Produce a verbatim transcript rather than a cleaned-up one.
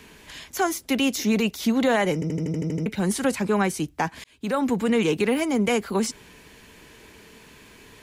선수들이 주의를 기울여야 되는 변수로 작용할 수 있다. 이런 부분을 얘기를 했는데 그것이